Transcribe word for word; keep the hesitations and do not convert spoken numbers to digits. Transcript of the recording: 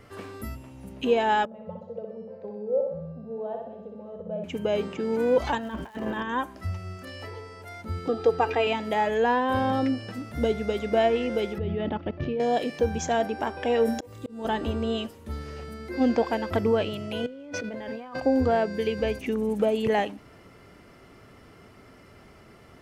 Ya memang sudah butuh buat menjemur baju-baju anak-anak untuk pakaian dalam, baju-baju bayi, baju-baju anak kecil itu bisa dipakai untuk jemuran ini. Untuk anak kedua ini sebenarnya aku nggak beli baju bayi lagi.